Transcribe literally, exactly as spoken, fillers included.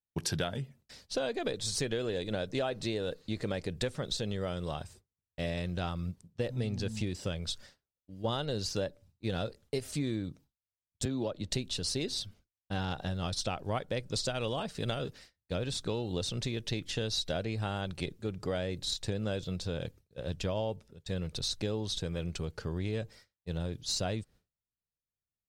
today. So I go back to what I said earlier, you know, the idea that you can make a difference in your own life, and um, that means a few things. One is that, you know, if you do what your teacher says, uh, and I start right back at the start of life, you know, go to school, listen to your teacher, study hard, get good grades, turn those into a job, turn into skills, turn that into a career, you know, save.